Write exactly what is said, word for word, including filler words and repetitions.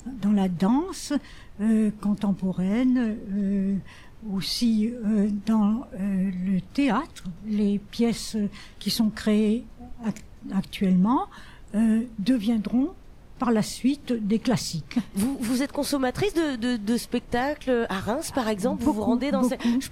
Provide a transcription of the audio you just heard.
dans la danse euh, contemporaine, euh, aussi euh, dans euh, le théâtre, les pièces qui sont créées act- actuellement euh, deviendront par la suite des classiques. Vous, vous êtes consommatrice de, de, de spectacles à Reims, par exemple? Beaucoup, vous vous rendez dans beaucoup. Ces...